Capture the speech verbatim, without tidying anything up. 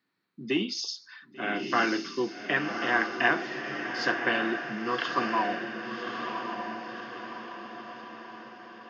This, euh, par le groupe M R F, s'appelle Notre Monde.